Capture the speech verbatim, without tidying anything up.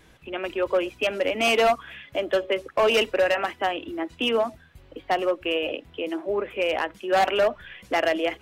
si no me equivoco, diciembre, enero. Entonces hoy el programa está inactivo, es algo que, que nos urge activarlo. La realidad es